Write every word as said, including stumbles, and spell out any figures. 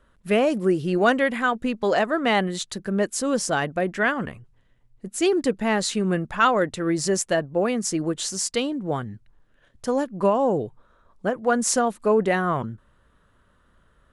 Vaguely, he wondered how people ever managed to commit suicide by drowning. It seemed to pass human power to resist that buoyancy which sustained one, to let go, let oneself go down.